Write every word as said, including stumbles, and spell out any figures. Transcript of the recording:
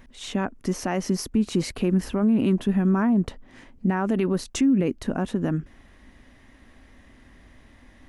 Sharp, decisive speeches came thronging into her mind, now that it was too late to utter them.